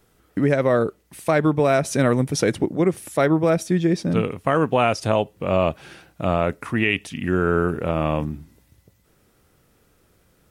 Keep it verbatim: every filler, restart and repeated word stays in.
We have our fibroblasts and our lymphocytes. What, what do fibroblasts do, Jason? The fibroblasts help uh, uh, create your... Um,